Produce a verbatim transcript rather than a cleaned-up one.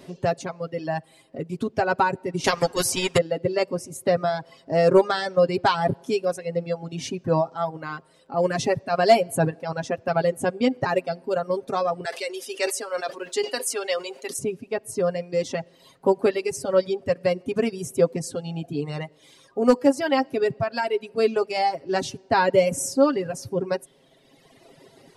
diciamo, del, eh, di tutta la parte, diciamo così, del, dell'ecosistema eh, romano dei parchi, cosa che nel mio municipio ha una, ha una certa valenza, perché ha una certa valenza ambientale, che ancora non trova una pianificazione, una progettazione e un'intensificazione invece con quelli che sono gli interventi previsti o che sono in itinere. Un'occasione anche per parlare di quello che è la città adesso, le trasformazioni.